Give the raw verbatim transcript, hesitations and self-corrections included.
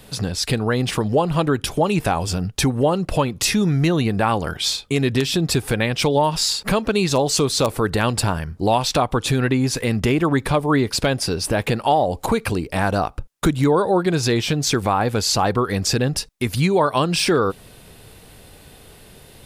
business can range from one hundred twenty thousand dollars to one point two million dollars. In addition to financial loss, companies also suffer downtime, lost opportunities, and data recovery expenses that can all quickly add up. Could your organization survive a cyber incident? If you are unsure,